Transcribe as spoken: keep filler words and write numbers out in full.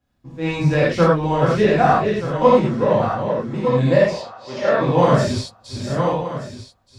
things that Trevor Lawrence did. Nah, it's don't get me wrong. In the next, Trevor Lawrence is, Trevor Lawrence is